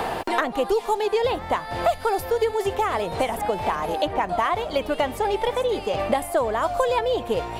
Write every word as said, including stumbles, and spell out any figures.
Anche tu come Violetta! Ecco lo studio musicale per ascoltare e cantare le tue canzoni preferite, da sola o con le amiche.